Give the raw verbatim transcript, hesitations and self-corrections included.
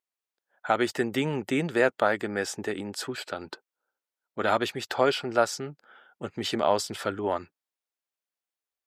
Habe ich den Dingen den Wert beigemessen, der ihnen zustand? Oder habe ich mich täuschen lassen und mich im Außen verloren?